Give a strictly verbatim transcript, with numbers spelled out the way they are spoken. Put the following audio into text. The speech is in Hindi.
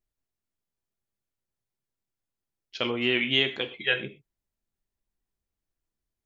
चलो ये ये कठी जानी।